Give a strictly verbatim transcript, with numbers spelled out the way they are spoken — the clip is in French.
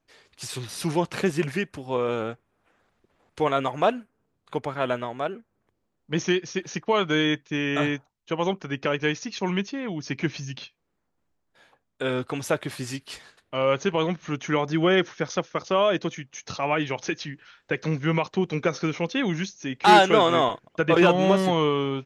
qui sont souvent très élevés pour, euh, pour la normale, comparé à la normale. Mais c'est c'est c'est quoi des tes Ah, tu vois par exemple t'as des caractéristiques sur le métier ou c'est que physique? euh, comment ça que physique? Euh, tu sais par exemple tu leur dis ouais faut faire ça faut faire ça et toi tu tu travailles genre tu sais tu t'as avec ton vieux marteau ton casque de chantier ou juste c'est que Ah tu vois non, des- non. t'as des Oh, regarde, moi, c'est plans euh,